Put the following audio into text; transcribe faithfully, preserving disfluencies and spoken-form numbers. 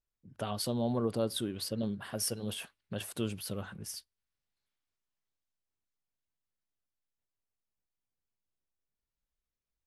بتاع عصام عمر وطه دسوقي، بس انا حاسس انه مش ما شفتوش بصراحة لسه.